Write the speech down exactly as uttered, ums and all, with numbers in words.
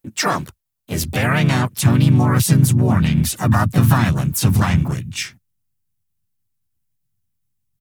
Trump is bearing out Toni Morrison's warnings about the violence of language.